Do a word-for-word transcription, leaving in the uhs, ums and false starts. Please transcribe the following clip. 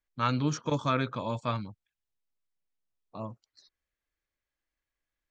ما عندوش قوة خارقة، اه فاهمة. اه